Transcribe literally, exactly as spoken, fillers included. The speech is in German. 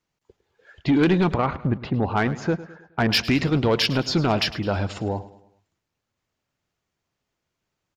Die Uerdiger brachten mit Timo Heinze einen späteren deutschen Nationalspieler hervor.